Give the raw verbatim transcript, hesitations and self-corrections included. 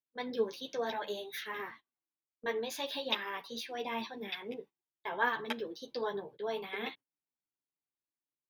มันอยู่ที่ตัวเราเองค่ะ มันไม่ใช่แค่ยาที่ช่วยได้เท่านั้น แต่ว่ามันอยู่ที่ตัวหนูด้วยนะ